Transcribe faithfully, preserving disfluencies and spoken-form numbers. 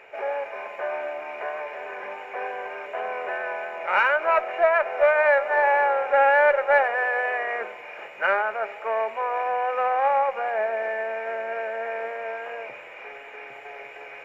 A noche en el Derbez, nada es como lo ves.